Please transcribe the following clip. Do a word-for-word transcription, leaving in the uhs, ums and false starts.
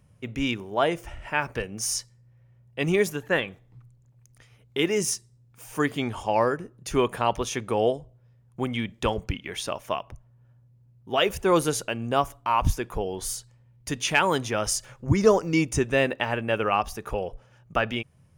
It'd be life happens. And here's the thing. It is freaking hard to accomplish a goal when you don't beat yourself up. Life throws us enough obstacles to challenge us. We don't need to then add another obstacle by being